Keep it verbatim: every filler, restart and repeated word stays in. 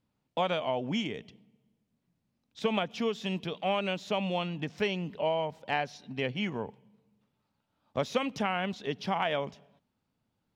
others are weird. Some are choosing to honor someone they think of as their hero. Or sometimes a child